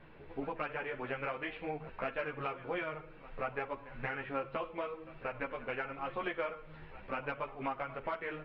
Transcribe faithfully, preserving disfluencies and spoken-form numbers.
उपप्राचार्य भुजंगराव देशमुख, प्राचार्य गुलाबी भोयर, प्राध्यापक ज्ञानेश्वर चौतमल, प्राध्यापक गजानन आसोलेकर, प्राध्यापक उमाकांत पाटील,